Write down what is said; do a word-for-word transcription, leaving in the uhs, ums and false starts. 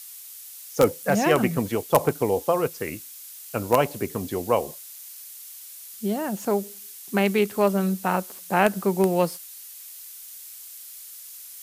So S E O yeah. becomes your topical authority and writer becomes your role. Yeah, so maybe it wasn't that bad. Google was